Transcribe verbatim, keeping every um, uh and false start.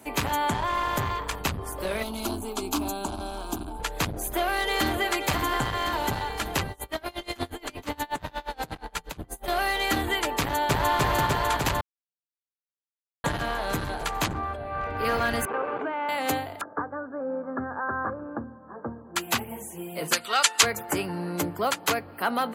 Stirring the Azivika, stirring the Azivika, stirring the Azivika, stirring the Azivika. You want it so bad, I can see it in your eyes. It's a clockwork thing, clockwork, I'm a